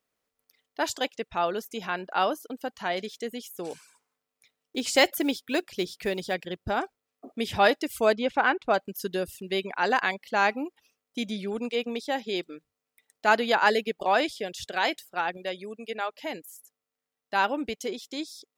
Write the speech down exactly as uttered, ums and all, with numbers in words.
Da streckte Paulus die Hand aus und verteidigte sich so: Ich schätze mich glücklich, König Agrippa, mich heute vor dir verantworten zu dürfen wegen aller Anklagen, die die Juden gegen mich erheben, da du ja alle Gebräuche und Streitfragen der Juden genau kennst. Darum bitte ich dich,